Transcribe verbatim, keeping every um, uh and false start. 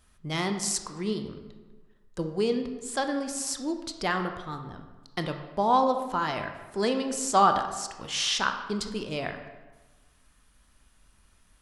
Nan screamed. The wind suddenly swooped down upon them, and a ball of fire, flaming sawdust, was shot into the air.